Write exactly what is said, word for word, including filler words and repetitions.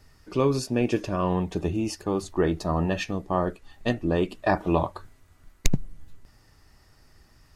The closest major town to the east coast Greytown National Park and Lake Eppalock.